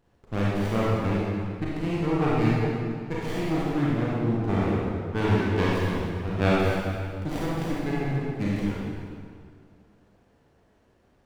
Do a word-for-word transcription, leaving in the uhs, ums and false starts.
And suddenly, it came over him that she was the remarkable girl, very desperate, and that, to some significant feature.